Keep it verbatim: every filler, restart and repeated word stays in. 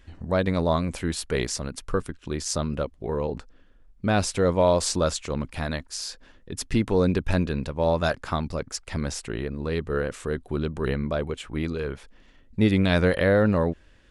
riding along through space on its perfectly summed-up world, master of all celestial mechanics, its people independent of all that complex chemistry and labor for equilibrium by which we live, needing neither air nor